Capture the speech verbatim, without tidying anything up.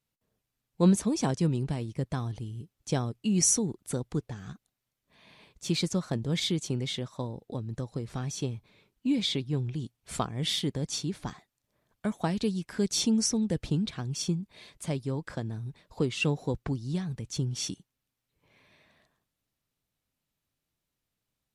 我们从小就明白一个道理，叫欲速则不达。其实做很多事情的时候，我们都会发现，越是用力，反而适得其反，而怀着一颗轻松的平常心，才有可能会收获不一样的惊喜。